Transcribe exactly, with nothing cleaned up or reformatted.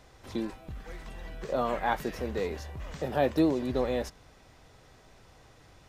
you uh, after ten days. And I do, and you don't answer.